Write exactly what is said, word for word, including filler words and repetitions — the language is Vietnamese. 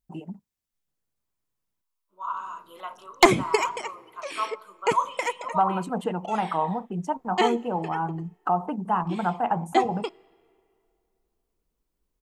điểm. Wow, vậy là kiểu như là người thành công thường có lối đi riêng đúng không Vâng, nói chung là chuyện của cô này có một tính chất nó hơi kiểu à, có tình cảm nhưng mà nó phải ẩn sâu ở bên